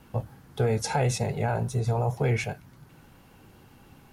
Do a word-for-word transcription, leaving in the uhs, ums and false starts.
对蔡显一案进行了会审。